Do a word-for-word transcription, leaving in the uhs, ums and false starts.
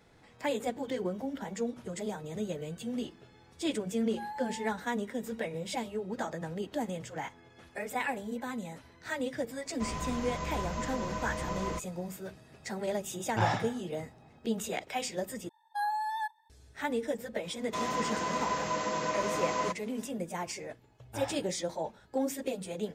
他也在部队文工团中有着两年的演员经历，这种经历更是让哈尼克兹本人善于舞蹈的能力锻炼出来。而在二零一八年，哈尼克兹正式签约太阳川文化传媒有限公司，成为了旗下的一个艺人，并且开始了自己。哈尼克兹本身的天赋是很好的，而且有着滤镜的加持。在这个时候，公司便决定